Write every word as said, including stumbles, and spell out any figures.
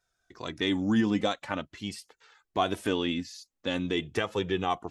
Like they really got kind of pieced by the Phillies. Then they definitely did not